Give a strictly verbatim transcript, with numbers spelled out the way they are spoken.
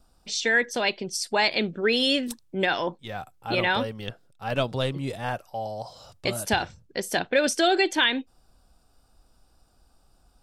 shirt so I can sweat and breathe. No. Yeah, I you don't know? blame you. I don't blame you at all. But... It's tough. It's tough, but it was still a good time.